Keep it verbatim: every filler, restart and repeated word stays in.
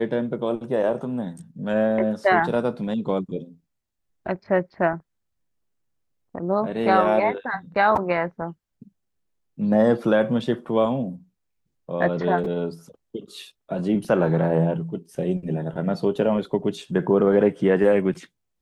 ये टाइम पे कॉल किया यार तुमने। मैं अच्छा। सोच रहा था तुम्हें ही कॉल करूं। अच्छा अच्छा। चलो, अरे क्या हो गया यार, ऐसा? क्या हो गया ऐसा? नए फ्लैट में शिफ्ट हुआ हूँ और अच्छा। अ, सब कुछ अजीब सा लग रहा है यार, कुछ सही नहीं लग रहा है। मैं सोच रहा हूँ इसको कुछ डेकोर वगैरह किया जाए कुछ।